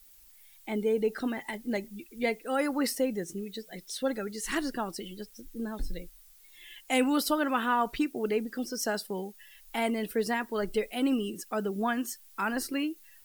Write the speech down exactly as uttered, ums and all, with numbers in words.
And they, they come at, at like, like, oh, I always say this, and we just, I swear to God, we just had this conversation just in the house today. And we was talking about how people, they become successful, and then, for example, like, their enemies are the ones, honestly,